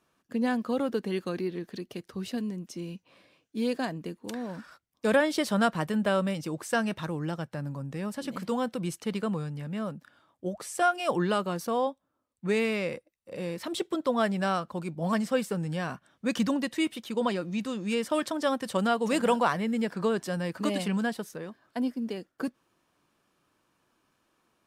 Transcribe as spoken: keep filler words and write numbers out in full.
그냥 걸어도 될 거리를 그렇게 도셨는지 이해가 안 되고. 열한 시에 전화 받은 다음에 이제 옥상에 바로 올라갔다는 건데요. 사실 네. 그동안 또 미스테리가 뭐였냐면 옥상에 올라가서 왜 삼십 분 동안이나 거기 멍하니 서 있었느냐. 왜 기동대 투입시키고 막 위도 위에 서울청장한테 전화하고 왜 그런 거 안 했느냐 그거였잖아요. 그것도 네. 질문하셨어요? 아니 근데 그